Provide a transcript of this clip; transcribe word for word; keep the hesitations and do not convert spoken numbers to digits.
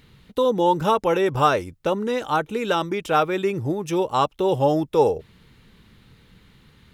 તો મોંઘા પડે ભાઈ તમને આટલી લાંબી ટ્રાવેલિંગ હું જો આપતો હોઉં તો